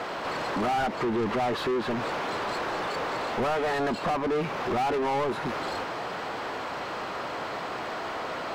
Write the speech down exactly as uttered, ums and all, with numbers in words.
right up to the dry season. Working in the property, riding horses.